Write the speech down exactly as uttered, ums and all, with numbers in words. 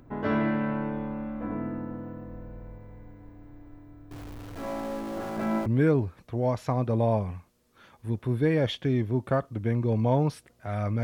mille trois cents dollars. Vous pouvez acheter vos cartes de bingo monstres à